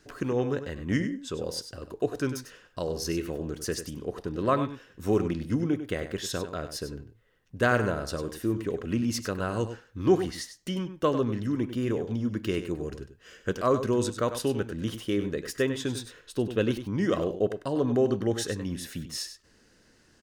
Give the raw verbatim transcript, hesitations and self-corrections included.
opgenomen en nu, zoals elke ochtend, al zevenhonderdzestien ochtenden lang, voor miljoenen kijkers zou uitzenden. Daarna zou het filmpje op Lily's kanaal nog eens tientallen miljoenen keren opnieuw bekeken worden. Het oudroze kapsel met de lichtgevende extensions stond wellicht nu al op alle modeblogs en nieuwsfeeds.